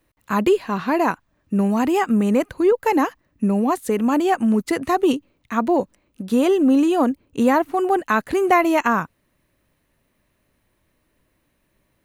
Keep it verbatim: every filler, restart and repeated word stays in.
ᱟᱹᱰᱤ ᱦᱟᱦᱟᱲᱟ ! ᱱᱚᱶᱟ ᱨᱮᱭᱟᱜ ᱢᱮᱱᱮᱫ ᱦᱩᱭᱩᱜ ᱠᱟᱱᱟ ᱱᱚᱶᱟ ᱥᱮᱨᱢᱟ ᱨᱮᱭᱟᱜ ᱢᱩᱪᱟᱹᱫ ᱫᱷᱟᱹᱵᱤᱡ ᱟᱵᱚ ᱜᱮᱞ ᱢᱤᱞᱤᱭᱚᱱ ᱤᱭᱟᱨᱯᱷᱳᱱ ᱵᱚᱱ ᱟᱹᱠᱷᱨᱤᱧ ᱫᱟᱲᱮᱭᱟᱜᱼᱟ ᱾